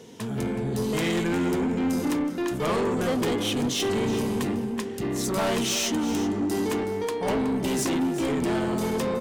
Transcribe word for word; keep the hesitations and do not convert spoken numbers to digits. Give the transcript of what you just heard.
Vor der Mädchen stehen zwei Schuhe und die sind genau